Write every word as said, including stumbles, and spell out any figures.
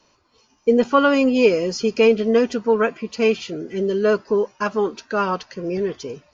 In the following years he gained a notable reputation in the local avant-garde community.